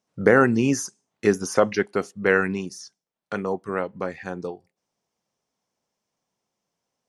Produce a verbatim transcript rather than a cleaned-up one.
Berenice is the subject of Berenice, an opera by Handel.